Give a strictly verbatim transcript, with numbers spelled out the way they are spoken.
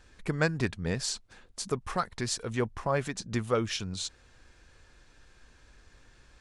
commended, miss, to the practice of your private devotions.